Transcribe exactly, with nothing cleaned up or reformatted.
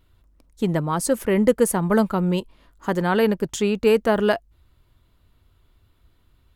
இந்த மாசம் ஃப்ரெண்டுக்கு சம்பளம் கம்மி, அதனால எனக்கு ட்ரீட்டே தரல.